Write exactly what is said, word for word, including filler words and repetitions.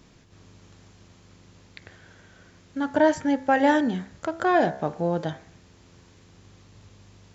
на красной поляне какая погода